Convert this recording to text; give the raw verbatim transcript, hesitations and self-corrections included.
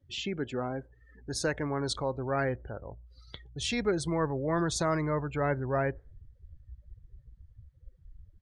Sheba drive. The second one is called the Riot pedal. The Sheba is more of a warmer sounding overdrive. The Riot